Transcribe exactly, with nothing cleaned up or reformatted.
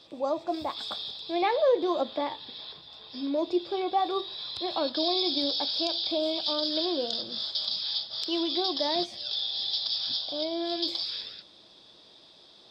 Welcome back. We're now going to do a ba multiplayer battle. We are going to do a campaign on minigames. Here we go, guys. And